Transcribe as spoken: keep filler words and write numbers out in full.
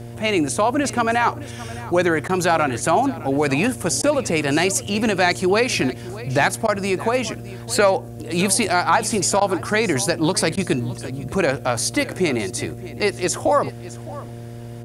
painting, the solvent is coming out. Whether it comes out on its own or whether you facilitate a nice even evacuation, that's part of the equation. So you've seen, uh, I've seen solvent craters that looks like you can put a, a stick pin into. It, it's horrible.